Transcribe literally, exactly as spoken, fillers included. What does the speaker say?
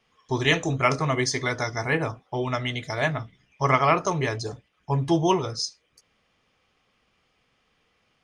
Podríem comprar-te una bicicleta de carrera, o una minicadena, o regalar-te un viatge, on tu vulgues.